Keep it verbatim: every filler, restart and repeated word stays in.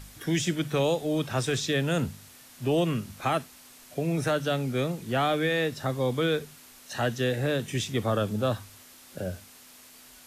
두 시부터 오후 다섯 시에는 논, 밭, 공사장 등 야외 작업을 자제해 주시기 바랍니다. 예.